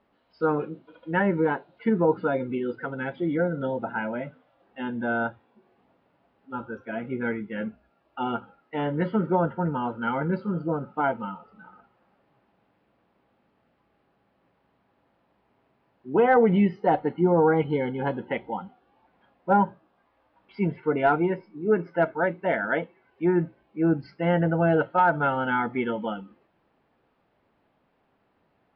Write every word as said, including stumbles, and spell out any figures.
So now you've got two Volkswagen Beetles coming after you. You're in the middle of the highway, and uh, not this guy. He's already dead. Uh, and this one's going twenty miles an hour, and this one's going five miles an hour. Where would you step if you were right here and you had to pick one? Well, seems pretty obvious. You would step right there, right? You would you would stand in the way of the five mile an hour Beetle Bug.